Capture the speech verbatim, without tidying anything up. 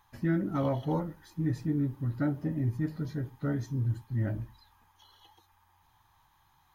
La generación a vapor sigue siendo importante en ciertos sectores industriales.